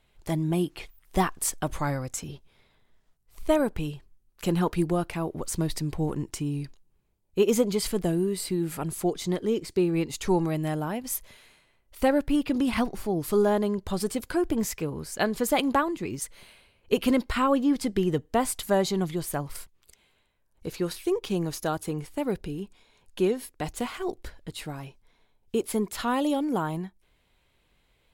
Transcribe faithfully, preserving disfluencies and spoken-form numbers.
then make that a priority. Therapy can help you work out what's most important to you. It isn't just for those who've unfortunately experienced trauma in their lives. Therapy can be helpful for learning positive coping skills and for setting boundaries. It can empower you to be the best version of yourself. If you're thinking of starting therapy, give BetterHelp a try. It's entirely online.